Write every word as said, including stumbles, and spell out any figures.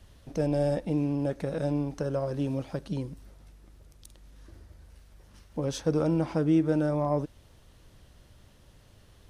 إنك أنت العليم الحكيم. وأشهد أن حبيبنا وعظيم